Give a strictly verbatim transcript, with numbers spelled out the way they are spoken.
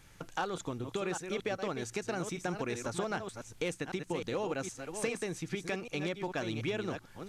a los conductores y peatones que transitan por esta zona. Este tipo de obras se intensifican en época de invierno,